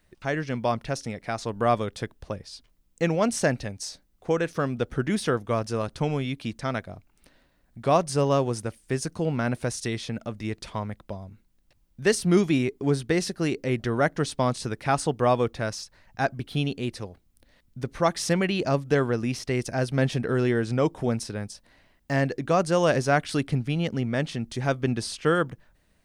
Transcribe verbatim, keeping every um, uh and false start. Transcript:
hydrogen bomb testing at Castle Bravo took place. In one sentence, quoted from the producer of Godzilla, Tomoyuki Tanaka, Godzilla was the physical manifestation of the atomic bomb. This movie was basically a direct response to the Castle Bravo tests at Bikini Atoll. The proximity of their release dates, as mentioned earlier, is no coincidence, and Godzilla is actually conveniently mentioned to have been disturbed